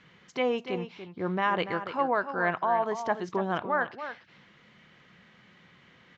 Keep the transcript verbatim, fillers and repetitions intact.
mistake and you're mad at your coworker and all this stuff is going on at work,